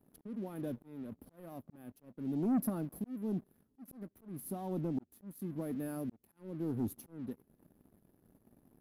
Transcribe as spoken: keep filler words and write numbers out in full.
could wind up being a playoff matchup. And in the meantime, Cleveland looks like a pretty solid number two seed right now. The calendar has turned